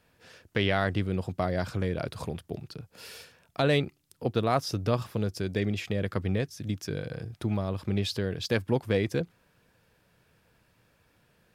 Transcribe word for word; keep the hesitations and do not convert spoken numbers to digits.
per jaar die we nog een paar jaar geleden uit de grond pompten. Alleen op de laatste dag van het uh, demissionaire kabinet liet uh, toenmalig minister Stef Blok weten